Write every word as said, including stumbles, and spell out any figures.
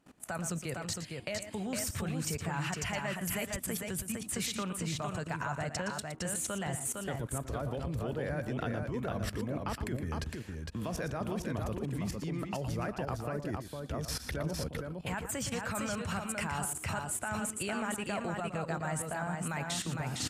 So gibt. Er ist Berufspolitiker, hat teilweise sechzig bis siebzig Stunden die Woche gearbeitet, bis zuletzt. Ja, vor knapp drei Wochen wurde er in einer Bürgerabstimmung abgewählt. Was er da durchgemacht hat und wie es ihm auch seit der Abwahl geht, das klären wir heute. Herzlich willkommen im Podcast Potsdams ehemaliger Oberbürgermeister Mike Schubert.